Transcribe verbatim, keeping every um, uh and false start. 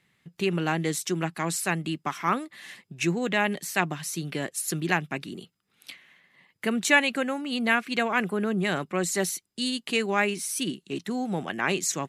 melanda sejumlah kawasan di Pahang, Johor dan Sabah sehingga sembilan pagi ini. Kementerian Ekonomi nafi dakwaan kononnya proses E K Y C iaitu memenai suap